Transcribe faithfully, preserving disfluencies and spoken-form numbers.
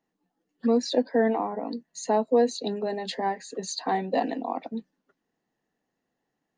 Most occur in autumn; south-west England attracts its time then in autumn.